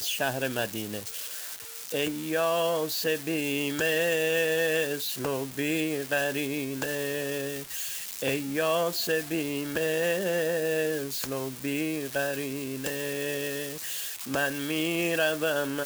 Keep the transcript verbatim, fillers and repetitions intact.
شهر مدینه. ای یاس بی مثل و بی قرینه، ای یاس بی مثل و بی قرینه، من میروم